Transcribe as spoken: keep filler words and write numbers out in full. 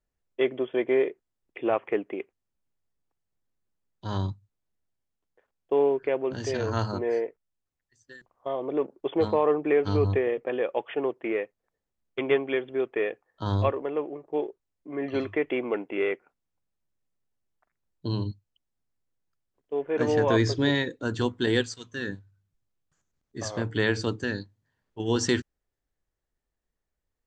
एक दूसरे के खिलाफ खेलती है। हाँ। तो क्या बोलते हैं अच्छा, हाँ हाँ। उसमें, इससे। हाँ मतलब उसमें हाँ फॉरेन प्लेयर्स भी हाँ हाँ होते हैं, पहले ऑक्शन होती है, इंडियन प्लेयर्स भी होते हैं, हाँ और मतलब उनको मिलजुल हाँ। के टीम बनती है एक। हम्म। तो फिर वो अच्छा, तो आपस में। इसमें अ, जो प्लेयर्स होते हैं, हाँ इसमें प्लेयर्स होते हैं, वो सिर्फ